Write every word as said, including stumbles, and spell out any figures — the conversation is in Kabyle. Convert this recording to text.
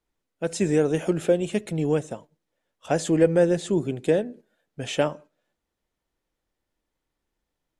Ad tidireḍ d iḥulfan-ik akken iwata, xas ulamma d asugen kan, maca